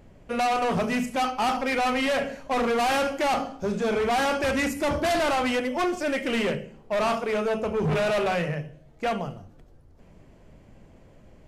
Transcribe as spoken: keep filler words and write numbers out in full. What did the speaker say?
हदीस का आखिरी रावी है और रिवायत का रिवायत हदीस का पहला रावी यानी उनसे निकली है और आखिरी हजरत अबू हुरैरा लाए हैं। क्या माना?